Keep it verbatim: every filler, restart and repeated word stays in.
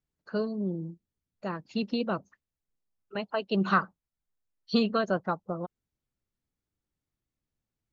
ครึ่งจากที่พี่แบบไม่ค่อยกินผักพี่ก็จะกลับแบบว่า